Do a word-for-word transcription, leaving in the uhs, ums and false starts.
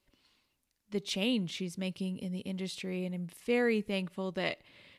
the change she's making in the industry. And I'm very thankful that